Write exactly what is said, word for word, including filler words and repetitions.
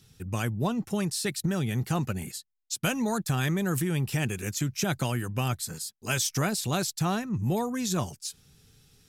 by one point six million companies. Spend more time interviewing candidates who check all your boxes. Less stress, less time, more results.